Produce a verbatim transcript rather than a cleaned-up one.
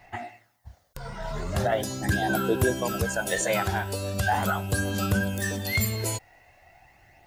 Đây, căn nhà nằm phía trước có một cái sân để xe ha, khá rộng.